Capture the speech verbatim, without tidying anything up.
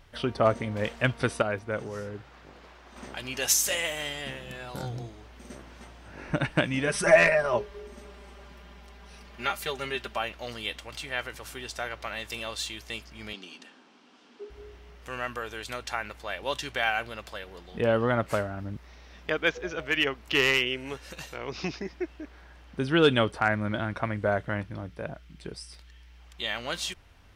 Actually talking, they emphasize that word. I need a sail. I need a sail. Do not feel limited to buying only it. Once you have it, feel free to stock up on anything else you think you may need. Remember, there's no time to play. Well, too bad. I'm going to play a little. Yeah, we're going to play around. And... Yeah, this is a video game. So. There's really no time limit on coming back or anything like that. Just. Yeah, and once you.